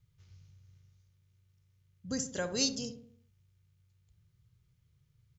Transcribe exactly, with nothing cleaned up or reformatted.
быстро выйди